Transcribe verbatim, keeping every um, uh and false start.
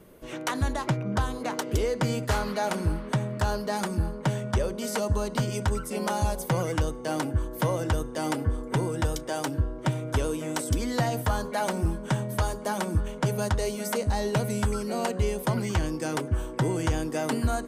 Another banger. Baby, calm down, calm down. Yo, this your body, it puts in my heart for lockdown, for lockdown, oh lockdown. Yo, you sweet life, phantom, phantom. If I tell you say I love you, no day for me, young girl, oh young girl. Not